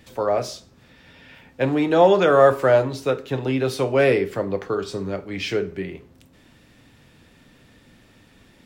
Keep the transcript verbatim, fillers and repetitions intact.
for us. And we know there are friends that can lead us away from the person that we should be.